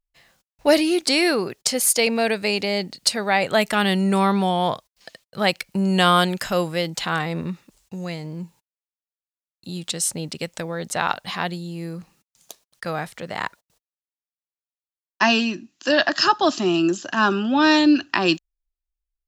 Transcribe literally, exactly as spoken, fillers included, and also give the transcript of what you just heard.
What do you do to stay motivated to write, like, on a normal, like, non-COVID time when you just need to get the words out? How do you go after that? I there are a couple things. Um, one, I